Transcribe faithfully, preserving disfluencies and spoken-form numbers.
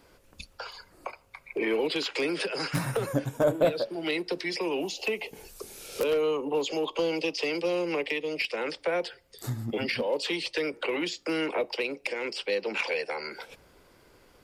Ja, das klingt im ersten Moment ein bisschen lustig. Äh, was macht man im Dezember? Man geht ins Standbad und schaut sich den größten Adventkranz weit und breit an.